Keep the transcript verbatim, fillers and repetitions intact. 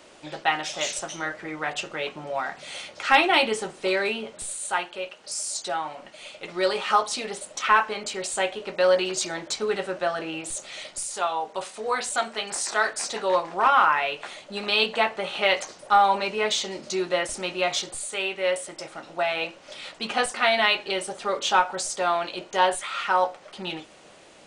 the benefits of Mercury retrograde more. Kyanite is a very psychic stone. It really helps you to tap into your psychic abilities, your intuitive abilities. So before something starts to go awry, you may get the hit, oh, maybe I shouldn't do this, maybe I should say this a different way. Because kyanite is a throat chakra stone, it does help communicate